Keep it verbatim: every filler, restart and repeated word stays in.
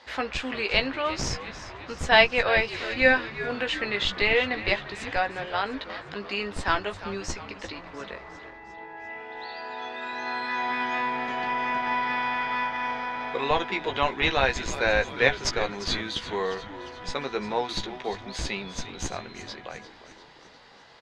von Julie Andrews und zeige euch vier wunderschöne Stellen im Berchtesgadener Land, an denen Sound of Music gedreht wurde. What a lot of people don't realize is that Berchtesgaden was used for some of the most important scenes in the Sound of Music. Like